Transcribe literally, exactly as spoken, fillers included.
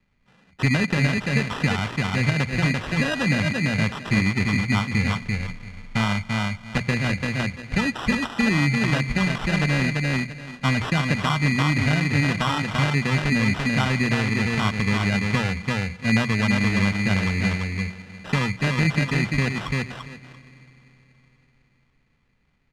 To make a hit shot, they had to count seven exceed if he's not good. Uh-huh. But they had, they had point six two, that point seven eight on a shot that Bobby Reed had in the box, had it open and slided over the top of it, yeah, goal. Another one, another one, got away. So, that basically hit, hit.